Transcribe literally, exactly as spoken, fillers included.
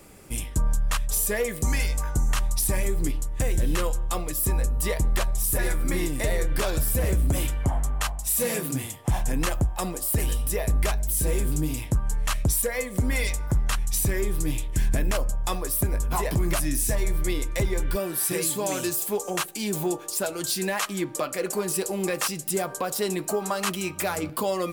Save me, save me. Hey, I know I'm a sinner, yeah, God save me. Hey, God save me, save me. I know I'm a sinner, yeah, God save me, save me, save me. I know I'm a sinner, yeah, God save me. Hey, God save me. This world is full of evil, salo china ipa. Kari kwense unga chiti hapa cheni komangika. Economy